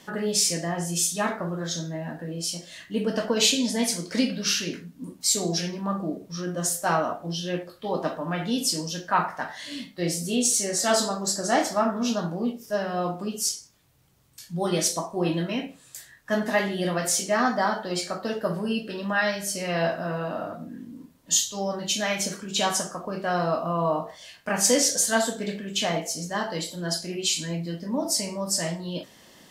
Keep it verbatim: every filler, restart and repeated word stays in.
Агрессия, да, здесь ярко выраженная агрессия. Либо такое ощущение, знаете, вот крик души. Все, уже не могу, уже достала, уже кто-то, помогите, уже как-то. То есть здесь сразу могу сказать, вам нужно будет быть более спокойными, контролировать себя, да, то есть как только вы понимаете, что начинаете включаться в какой-то процесс, сразу переключайтесь, да, то есть у нас первично идет эмоции, эмоции, они